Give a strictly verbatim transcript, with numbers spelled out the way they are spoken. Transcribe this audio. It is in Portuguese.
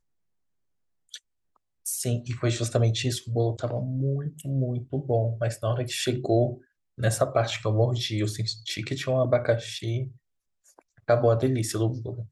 Sim, e foi justamente isso, o bolo tava muito, muito bom. Mas na hora que chegou nessa parte que eu mordi, eu senti que tinha um abacaxi, acabou a delícia do bolo.